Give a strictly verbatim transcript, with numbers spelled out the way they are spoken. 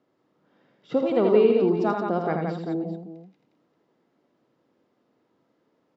Show me the way to Zhangde Primary School.